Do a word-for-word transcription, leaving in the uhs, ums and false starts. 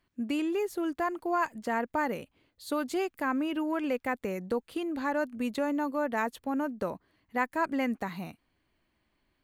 ᱫᱤᱞᱞᱤ ᱥᱩᱞᱛᱟᱱ ᱠᱚᱣᱟᱜ ᱡᱟᱨᱯᱟ ᱨᱮ ᱥᱚᱡᱷᱮ ᱠᱟᱹᱢᱤ ᱨᱩᱣᱟᱹᱲ ᱞᱮᱠᱟᱛᱮ ᱫᱚᱠᱷᱤᱱ ᱵᱷᱟᱨᱚᱛ ᱵᱤᱡᱚᱭᱱᱚᱜᱚᱨ ᱨᱟᱡᱽᱯᱚᱱᱚᱛ ᱫᱚ ᱨᱟᱠᱟᱵ ᱞᱮᱱ ᱛᱟᱦᱮᱸ ᱾